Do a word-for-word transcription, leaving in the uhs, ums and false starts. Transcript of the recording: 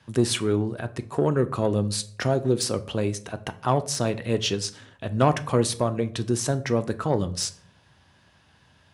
Of this rule, at the corner columns, triglyphs are placed at the outside edges and not corresponding to the center of the columns.